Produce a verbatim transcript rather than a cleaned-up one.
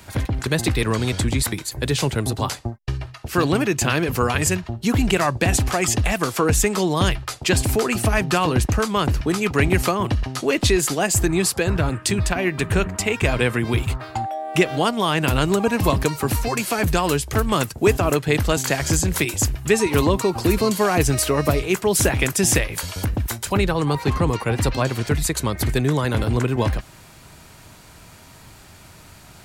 Domestic data roaming at two G speeds. Additional terms apply. For a limited time at Verizon, you can get our best price ever for a single line. Just forty-five dollars per month when you bring your phone, which is less than you spend on Too Tired to Cook takeout every week. Get one line on Unlimited Welcome for forty-five dollars per month with AutoPay plus taxes and fees. Visit your local Cleveland Verizon store by April second to save. twenty dollars monthly promo credits applied over thirty-six months with a new line on Unlimited Welcome.